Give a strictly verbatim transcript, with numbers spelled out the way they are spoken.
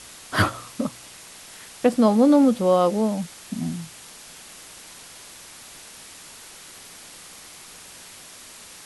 그래서 너무너무 좋아하고, 음.